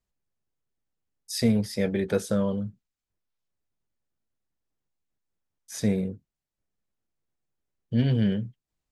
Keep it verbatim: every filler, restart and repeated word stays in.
Sim, sim, habilitação, né? Sim. Uhum.